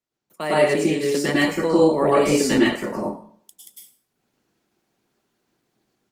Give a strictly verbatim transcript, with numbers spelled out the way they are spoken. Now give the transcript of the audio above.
Five is either symmetrical or asymmetrical.